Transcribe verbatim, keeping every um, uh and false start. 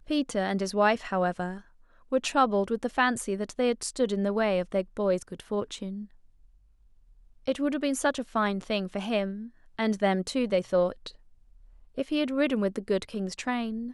Peter and his wife, however, were troubled with the fancy that they had stood in the way of their boy's good fortune. It would have been such a fine thing for him, and them too, they thought, if he had ridden with the good king's train,